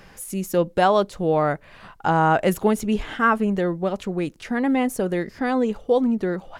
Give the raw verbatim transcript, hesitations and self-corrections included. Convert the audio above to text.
See, so Bellator uh, is going to be having their welterweight tournament. So they're currently holding their